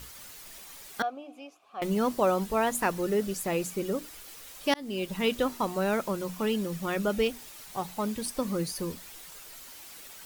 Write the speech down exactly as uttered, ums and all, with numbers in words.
আমি যি স্থানীয় পৰম্পৰা চাবলৈ বিচাৰিছিলো সেয়া নিৰ্ধাৰিত সময়ৰ অনুসৰি নোহোৱাৰ বাবে অসন্তুষ্ট হৈছোঁ।